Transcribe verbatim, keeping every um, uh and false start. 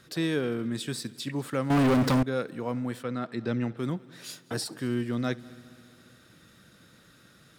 Euh, messieurs, c'est Thibaut Flamand, Yohan Tanga, Yoram Mouefana et Damien Penaud. Est-ce qu'il y en a